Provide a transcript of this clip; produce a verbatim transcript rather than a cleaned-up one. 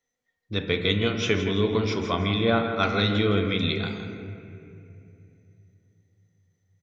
De pequeño se mudó con su familia a Reggio Emilia.